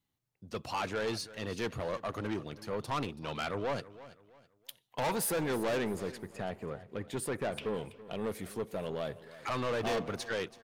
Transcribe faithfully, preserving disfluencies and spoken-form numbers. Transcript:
the Padres and A J Preller are going to be linked to Ohtani no matter what. All of a sudden, your lighting is like spectacular, like just like that. Boom! I don't know if you flipped on a light. I don't know what I did, um, but it's great.